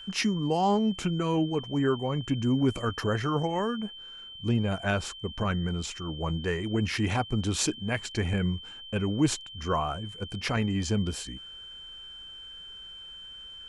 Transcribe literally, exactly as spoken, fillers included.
"Don't you long to know what we are going to do with our treasure hoard?" Lena asked the Prime Minister one day when she happened to sit next to him at a whist drive at the Chinese embassy.